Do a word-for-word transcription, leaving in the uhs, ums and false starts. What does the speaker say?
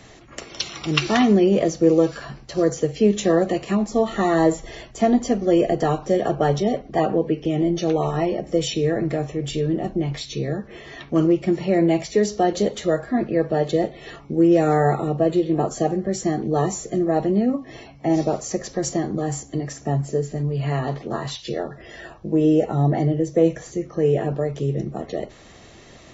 And finally, as we look towards the future, the Council has tentatively adopted a budget that will begin in July of this year and go through June of next year. When we compare next year's budget to our current year budget, we are uh, budgeting about seven percent less in revenue and about six percent less in expenses than we had last year. We um, and it is basically a break-even budget.